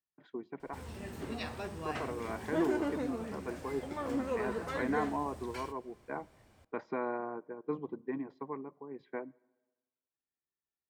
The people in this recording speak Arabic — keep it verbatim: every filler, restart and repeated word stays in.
نفسه يسافر أحسن. السفر حلو وهتبني مستقبل كويس وتكوّن حياتك، أي نعم آه هتتغرّب وبتاع، بس ت هتضبط الدنيا، السفر ده كويس فعلًا.